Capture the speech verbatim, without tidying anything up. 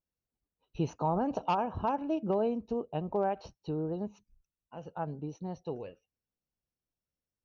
His comments are hardly going to encourage tourism and business to wealth.